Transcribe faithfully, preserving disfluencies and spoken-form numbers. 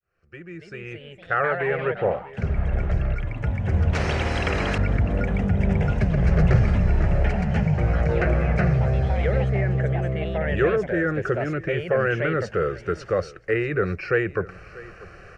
B B C Caribbean Report. European Community Foreign, European Community Foreign Ministers discussed aid and trade